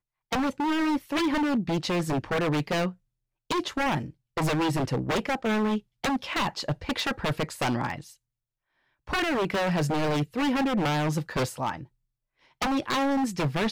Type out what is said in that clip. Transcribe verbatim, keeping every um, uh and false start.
And with nearly three hundred beaches in Puerto Rico, each one is a reason to wake up early and catch a picture-perfect sunrise. Puerto Rico has nearly three hundred miles of coastline, and the island's diverse